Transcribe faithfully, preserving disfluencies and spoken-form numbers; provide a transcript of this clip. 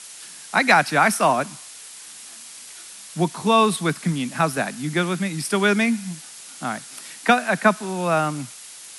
I got you, I saw it. We'll close with communion. How's that? You good with me? You still with me? All right. A couple, um,